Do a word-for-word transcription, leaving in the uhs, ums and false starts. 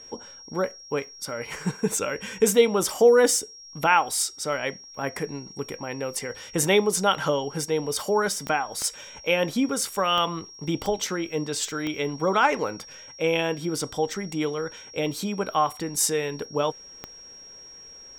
Right, wait, sorry, sorry. His name was Horace Vouse. Sorry, I, I couldn't look at my notes here. His name was not Ho. His name was Horace Vouse. And he was from the poultry industry in Rhode Island. And he was a poultry dealer. And he would often send, well,